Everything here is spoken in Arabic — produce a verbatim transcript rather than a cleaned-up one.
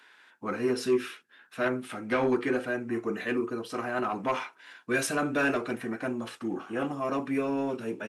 ولا هي صيف، فاهم؟ فالجو كده فاهم بيكون حلو كده بصراحة يعني على البحر. ويا سلام بقى لو كان في مكان مفتوح، يا نهار أبيض هيبقى